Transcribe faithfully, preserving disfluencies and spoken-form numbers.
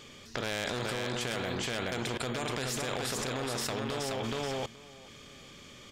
spre încă un challenge, pentru că doar peste o săptămână sau două, sau două